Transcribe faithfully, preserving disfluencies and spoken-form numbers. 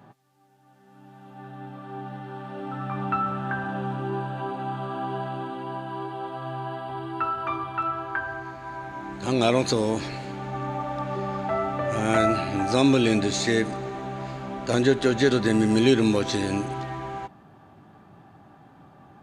Ngarong so Zambul in the shape Tanjo Chojero de Milirum Bochin